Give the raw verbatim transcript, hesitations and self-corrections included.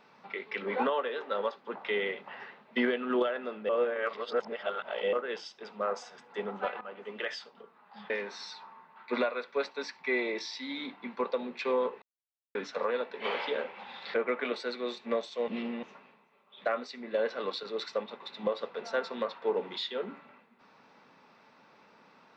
que, que lo ignores, nada más porque vive en un lugar en donde es, es más, tiene un mayor ingreso, ¿no? Es, pues la respuesta es que sí importa mucho el desarrollo de la tecnología, pero creo que los sesgos no son tan similares a los sesgos que estamos acostumbrados a pensar, son más por omisión.